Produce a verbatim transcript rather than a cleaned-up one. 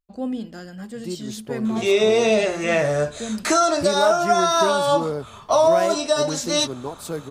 过敏的人，他就是其实对猫过敏。He loved you when things were great and when things were not so great.